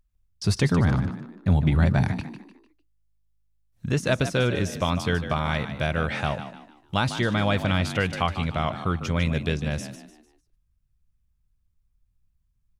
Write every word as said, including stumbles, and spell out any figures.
So stick around, and we'll be right back. This episode is sponsored by BetterHelp. Last year, my wife and I started talking about her joining the business.